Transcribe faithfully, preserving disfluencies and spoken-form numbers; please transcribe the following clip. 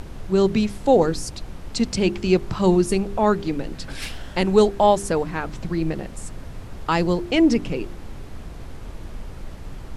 will be forced to take the opposing argument and will also have three minutes. I will indicate